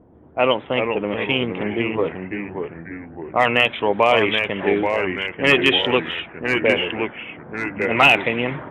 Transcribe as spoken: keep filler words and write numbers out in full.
I don't think I don't that a machine can do what, can do what, can do what our natural bodies our natural can do, bodies and it just looks and it better, just looks, in my opinion.